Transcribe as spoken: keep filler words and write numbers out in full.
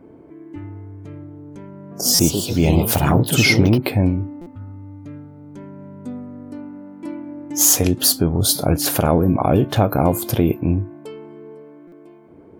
sich wie eine Frau zu schminken, selbstbewusst als Frau im Alltag auftreten,